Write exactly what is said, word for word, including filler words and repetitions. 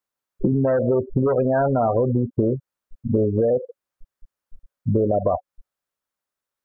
Il n'avait plus rien à redouter des êtres de là-bas.